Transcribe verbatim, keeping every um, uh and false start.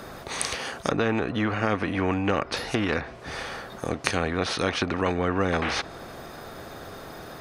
And then you have your nut here. Okay, that's actually the wrong way round.